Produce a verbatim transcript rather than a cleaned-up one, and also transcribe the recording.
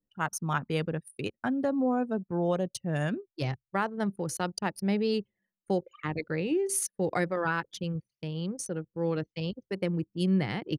types might be able to fit under more of a broader term? Yeah, rather than four subtypes, maybe four categories, four overarching themes, sort of broader themes, but then within that, it